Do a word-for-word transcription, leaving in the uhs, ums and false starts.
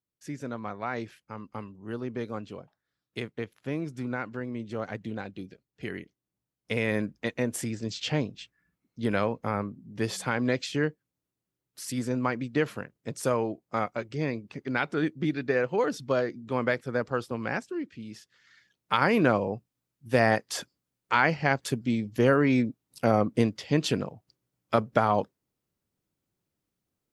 season of my life, I'm I'm really big on joy. If if things do not bring me joy, I do not do them, period. And and, and seasons change. You know, um, this time next year, season might be different. And so, uh, again, not to beat a dead horse, but going back to that personal mastery piece, I know that I have to be very um, intentional about